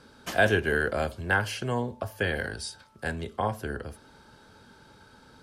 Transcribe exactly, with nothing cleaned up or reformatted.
Editor of "National Affairs" and the author of